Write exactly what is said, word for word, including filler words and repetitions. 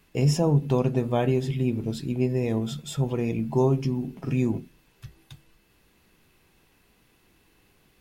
Es autor de varios libros y videos sobre el Goju-Ryu.